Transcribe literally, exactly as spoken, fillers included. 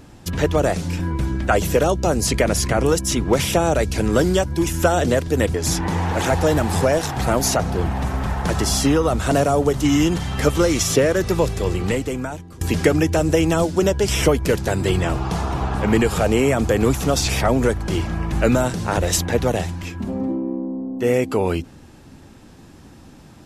Pedwar ec. Daeth i'r Alban sydd gan y Scarlet i wella ar ei canlyniad dwytha yn erbyn neges, y rhaglen am chwech prawn Sadwrn. A dysil am hanner awr wedi un, cyfle i ser y dyfodol i wneud ei marc fi Gymru dan ddeunaw wynebu Lloegr dan ddeunaw. Ymunwch â ni am benwythnos llawn rygbi, yma ar S pedwar ec. Deg oed.